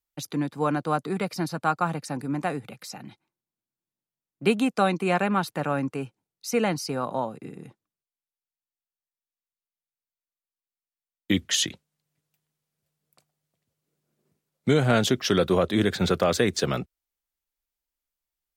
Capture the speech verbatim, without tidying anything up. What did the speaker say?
ilmestynyt vuonna tuhatyhdeksänsataakahdeksankymmentäyhdeksän. Digitointi ja remasterointi Silensio Oy. yksi. Myöhään syksyllä tuhatyhdeksänsataaseitsemän